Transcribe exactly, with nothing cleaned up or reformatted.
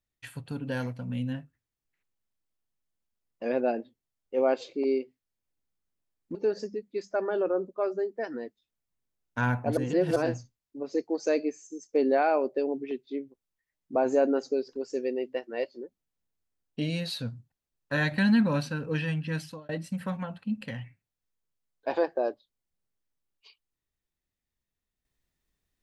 de futuro dela também, né? É verdade. Eu acho que muito eu sentido que isso está melhorando por causa da internet. Ah, com Cada vez certeza. mais você consegue se espelhar ou ter um objetivo baseado nas coisas que você vê na internet, né? Isso. É aquele negócio, hoje em dia só é desinformado quem quer. É verdade.